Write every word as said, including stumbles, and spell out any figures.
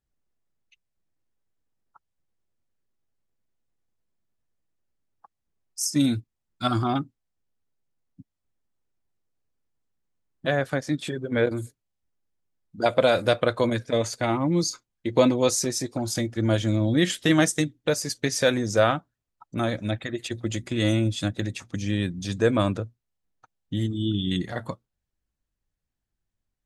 Sim. Aham. É, faz sentido mesmo. Dá para dá para cometer os calmos, e quando você se concentra, imagina, no lixo, tem mais tempo para se especializar na, naquele tipo de cliente, naquele tipo de, de demanda. E a co-